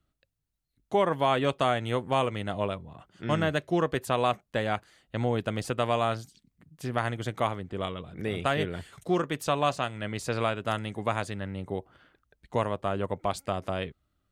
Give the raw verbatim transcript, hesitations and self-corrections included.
korvaa jotain jo valmiina olevaa. Mm. On näitä kurpitsalatteja ja muita, missä tavallaan siis vähän niin kuin sen kahvin tilalle laitetaan. Niin, tai kyllä. Kurpitsa lasagne, missä se laitetaan niin kuin vähän sinne, niin kuin korvataan joko pastaa tai